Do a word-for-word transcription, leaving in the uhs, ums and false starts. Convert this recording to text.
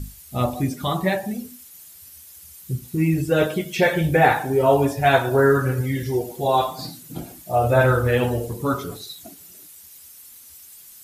uh, please contact me. And please uh, keep checking back. We always have rare and unusual clocks uh, that are available for purchase.